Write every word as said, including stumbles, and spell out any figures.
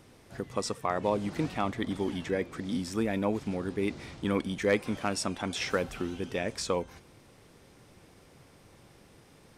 plus a fireball, you can counter Evo E-Drag pretty easily. I know with Mortar Bait, you know, E-Drag can kind of sometimes shred through the deck, so